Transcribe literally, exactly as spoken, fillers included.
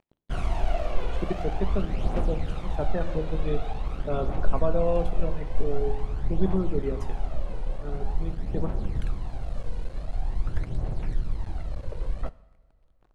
সেটি প্রত্যেকটা অনুষ্ঠানের সাথে আমি বলবো যে খাওয়া দাওয়া আসলে অনেক গভীরভাবে জড়িয়ে আছে। তুমি